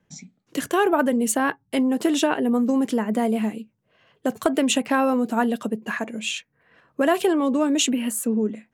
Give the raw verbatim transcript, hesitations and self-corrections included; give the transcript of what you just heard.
تختار بعض النساء إنه تلجأ لمنظومة العدالة هاي لتقدم شكاوى متعلقة بالتحرش، ولكن الموضوع مش بهالسهولة.